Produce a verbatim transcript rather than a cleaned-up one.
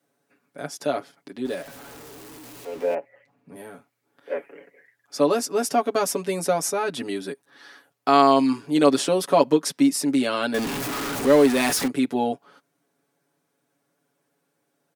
That's tough to do that. No doubt. Yeah. Definitely. So let's let's talk about some things outside your music. Um, you know, the show's called Books, Beats, and Beyond, and we're always asking people